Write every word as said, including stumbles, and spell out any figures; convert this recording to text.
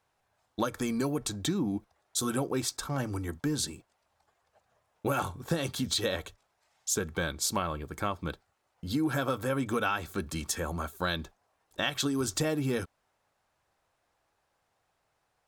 Like they know what to do so they don't waste time when you're busy. Well, thank you, Jack, said Ben, smiling at the compliment. You have a very good eye for detail, my friend. Actually, it was Ted here